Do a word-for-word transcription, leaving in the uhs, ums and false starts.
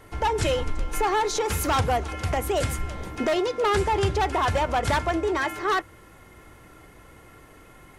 त्यांचे सहर्ष स्वागत. तसेच दैनिक महानकरीच्या दहाव्या वर्धापन दिनास हा